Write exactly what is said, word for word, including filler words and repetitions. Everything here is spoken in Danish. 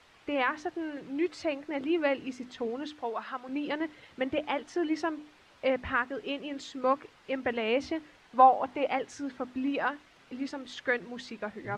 det er sådan nytænkende alligevel i sit tonesprog og harmonierne, men det er altid ligesom øh, pakket ind i en smuk emballage, hvor det altid forbliver ligesom skøn musik at høre